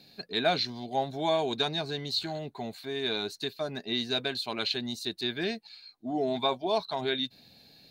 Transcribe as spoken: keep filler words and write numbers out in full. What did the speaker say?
Et là, je vous renvoie aux dernières émissions qu'ont fait euh, Stéphane et Isabelle sur la chaîne I C T V, où on va voir qu'en réalité,